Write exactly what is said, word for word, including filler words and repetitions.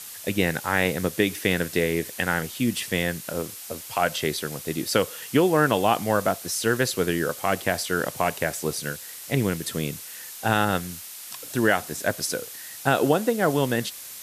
again, I am a big fan of Dave, and I'm a huge fan of, of Podchaser and what they do. So you'll learn a lot more about this service, whether you're a podcaster, a podcast listener, anyone in between, um, throughout this episode. Uh, one thing I will mention